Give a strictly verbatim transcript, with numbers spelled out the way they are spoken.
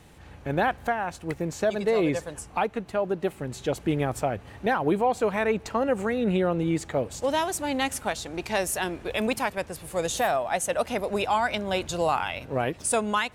And that fast, within seven days, I could tell the difference just being outside. Now, we've also had a ton of rain here on the East Coast. Well, that was my next question because, um, and we talked about this before the show. I said, okay, but we are in late July. Right. So my